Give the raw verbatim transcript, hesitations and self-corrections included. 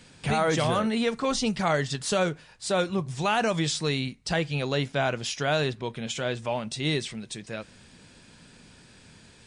Big John, he of course he encouraged it. So, so look, Vlad obviously taking a leaf out of Australia's book and Australia's volunteers from the two thousand.